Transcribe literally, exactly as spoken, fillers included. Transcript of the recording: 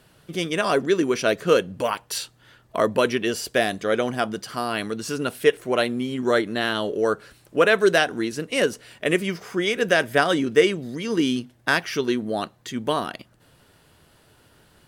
thinking, you know, I really wish I could, but our budget is spent, or I don't have the time, or this isn't a fit for what I need right now, or whatever that reason is. And if you've created that value, they really actually want to buy.